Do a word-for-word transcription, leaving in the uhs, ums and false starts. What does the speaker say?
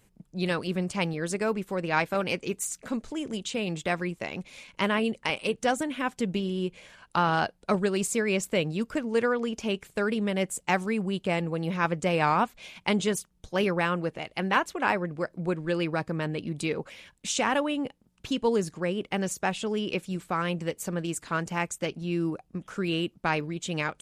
you know, even ten years ago before the iPhone. It, it's completely changed everything. And I, it doesn't have to be uh, a really serious thing. You could literally take thirty minutes every weekend when you have a day off and just play around with it. And that's what I would would really recommend that you do. Shadowing people is great, and especially if you find that some of these contacts that you create by reaching out